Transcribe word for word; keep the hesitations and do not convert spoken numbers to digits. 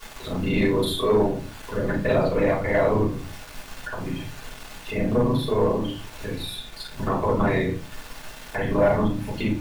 amigos, so obviamente la soledad pega duro. Yendo nosotros es una forma de ayudarnos un poquito.